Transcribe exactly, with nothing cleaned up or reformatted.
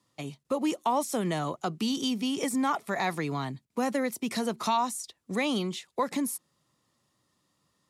But we also know a B E V is not for everyone, whether it's because of cost, range, or cons-